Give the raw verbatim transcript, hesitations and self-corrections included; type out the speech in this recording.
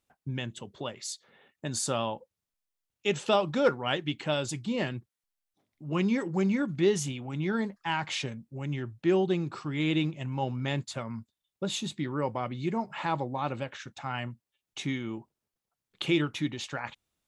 mental place. And so it felt good, right? Because again, when you're when you're busy, when you're in action, when you're building, creating, and momentum, let's just be real, Bobby, you don't have a lot of extra time to cater to distraction.